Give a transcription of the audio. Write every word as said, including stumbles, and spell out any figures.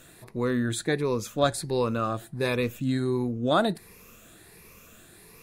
where your schedule is flexible enough that if you wanted